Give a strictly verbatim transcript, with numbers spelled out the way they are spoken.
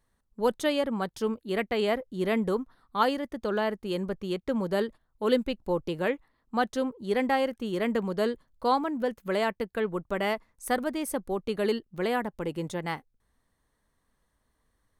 ஒற்றையர் மற்றும் இரட்டையர் இரண்டும் ஆயிரத்து தொள்ளாயிரத்து எண்பத்தி எட்டு முதல் ஒலிம்பிக் போட்டிகள் மற்றும் இரண்டாயிரத்து இரண்டு முதல் காமன்வெல்த் விளையாட்டுகள் உட்பட சர்வதேச போட்டிகளில் விளையாடப்படுகின்றன.